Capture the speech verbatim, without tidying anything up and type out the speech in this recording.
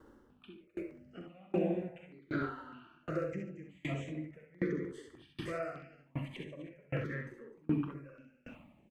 che avevamo ad aggiungersi al intervento, certamente per esempio, comunque